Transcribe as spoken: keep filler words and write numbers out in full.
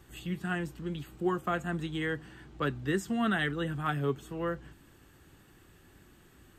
a few times, maybe four or five times a year. But this one I really have high hopes for.